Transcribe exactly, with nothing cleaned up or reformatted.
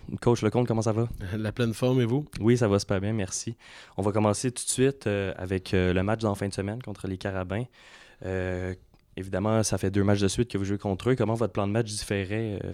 Coach Lecomte, comment ça va? La pleine forme, et vous? Oui, ça va super bien, merci. On va commencer tout de suite euh, avec euh, le match d'en fin de semaine contre les Carabins. Euh, évidemment, ça fait deux matchs de suite que vous jouez contre eux. Comment votre plan de match différait euh,